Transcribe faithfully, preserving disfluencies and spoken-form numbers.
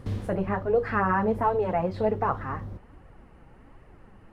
สวัสดีค่ะคุณลูกค้าไม่ทราบมีอะไรให้ช่วยหรือเปล่าคะ